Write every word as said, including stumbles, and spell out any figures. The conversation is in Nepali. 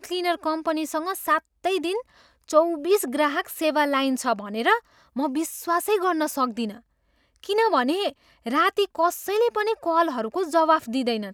क्लिनर कम्पनीसँग सातै दिन चौबिस ग्राहक सेवा लाइन छ भनेर म विश्वासै गर्न सक्दिनँ किनभने राती कसैले पनि कलहरूको जवाफ दिँदैनन्।